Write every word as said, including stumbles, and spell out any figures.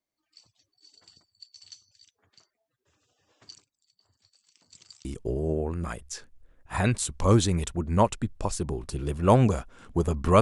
all night, and supposing it would not be possible to live longer with a brother